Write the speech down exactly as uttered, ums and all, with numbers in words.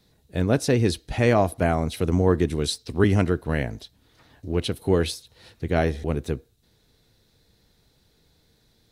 And let's say his payoff balance for the mortgage was three hundred grand, which of course the guy wanted to